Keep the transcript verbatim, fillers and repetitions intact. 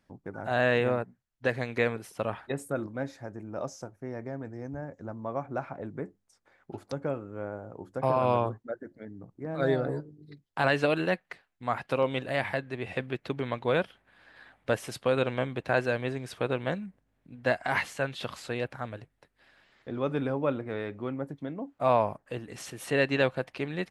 وكده كان ايوه، جامد. ده كان جامد الصراحه. يسطا المشهد اللي أثر فيا جامد هنا لما راح لحق البيت وافتكر آه، وافتكر ان البيت اه، ماتت منه، يا ايوه ايوه. لهوي. انا عايز اقول لك مع احترامي لاي حد بيحب توبي ماجواير، بس سبايدر مان بتاع ذا اميزنج سبايدر مان ده احسن شخصيه اتعملت. الواد اللي هو اللي جوين ماتت منه. اه، ال- السلسله دي لو كانت كملت